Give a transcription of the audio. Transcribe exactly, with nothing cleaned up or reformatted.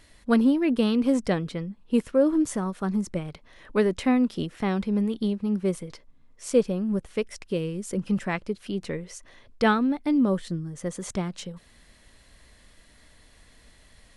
When he regained his dungeon, he threw himself on his bed, where the turnkey found him in the evening visit, sitting with fixed gaze and contracted features, dumb and motionless as a statue.